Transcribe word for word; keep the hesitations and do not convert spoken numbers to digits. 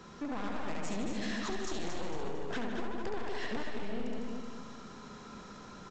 Hóa và trí không chỉ là ở thần thức, tức là đạt đến